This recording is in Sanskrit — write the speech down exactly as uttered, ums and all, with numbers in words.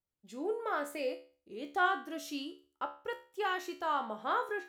जून् मासे एतादृशी अप्रत्याशिता महावृष्टिः